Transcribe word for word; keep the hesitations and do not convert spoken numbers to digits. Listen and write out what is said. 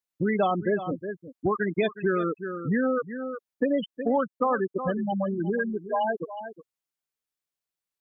Read on business. We're going to get your your your finished or started, depending on when you're hearing the slide.